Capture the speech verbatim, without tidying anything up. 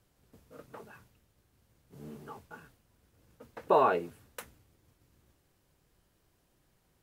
Not that. Not that. Five.